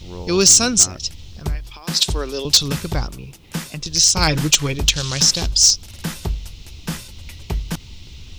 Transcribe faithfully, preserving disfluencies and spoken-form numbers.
It was sunset, and I paused for a little to look about me, and to decide which way to turn my steps.